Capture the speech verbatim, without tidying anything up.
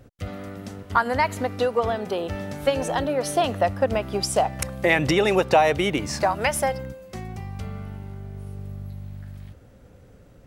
On the next McDougall M D, things under your sink that could make you sick. And dealing with diabetes. Don't miss it.